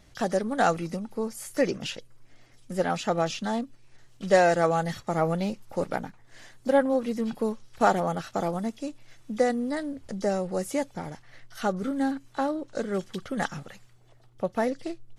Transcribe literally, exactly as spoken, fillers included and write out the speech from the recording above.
قدرمن اوریدونکو ستړي مشي. زه شابه آشنایم د روان خبرونه قربانه. درنو اوریدونکو په روان خبرونه کې د نن د وضعیت په اړه خبرونه او رپورټونه اوري. په پایل کې